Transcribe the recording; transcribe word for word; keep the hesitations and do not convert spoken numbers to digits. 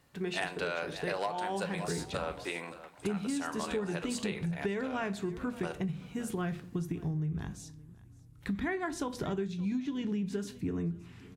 And, uh, and a lot of times that means uh, being in his distorted thinking, their lives were perfect and his life was the only mess. Comparing ourselves to others usually leaves us feeling